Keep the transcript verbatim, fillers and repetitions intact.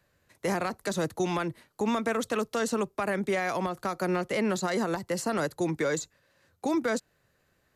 tehdä ratkaisua, että kumman, kumman perustelut olisi ollut parempia ja omalta kannalta en osaa ihan lähteä sanoa, että kumpi olisi, kumpi olisi